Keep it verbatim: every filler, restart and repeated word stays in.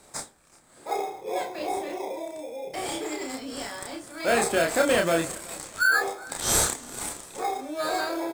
Yeah, it's really Nice, Jack. Come here, buddy.